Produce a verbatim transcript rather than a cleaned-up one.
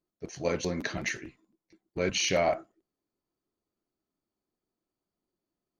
the fledgling country. Lead shot